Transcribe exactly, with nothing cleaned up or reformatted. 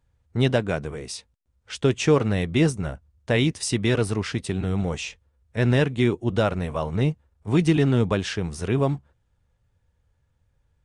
не догадываясь, что черная бездна таит в себе разрушительную мощь, энергию ударной волны, выделенную большим взрывом,